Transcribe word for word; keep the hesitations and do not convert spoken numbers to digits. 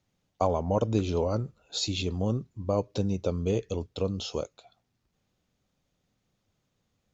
A la mort de Joan, Sigismund va obtenir també el tron suec.